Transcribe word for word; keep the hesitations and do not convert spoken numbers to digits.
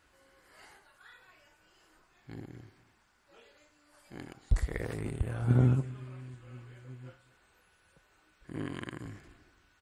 Okay. Um, hmm.